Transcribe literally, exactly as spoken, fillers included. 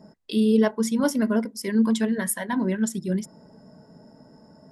Y la pusimos y me acuerdo que pusieron un colchón en la sala, movieron los sillones.